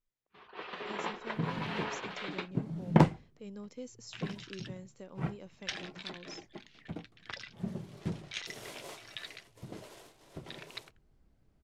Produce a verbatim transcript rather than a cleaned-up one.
As the family moves into their new home, they notice strange events that only affect their cows.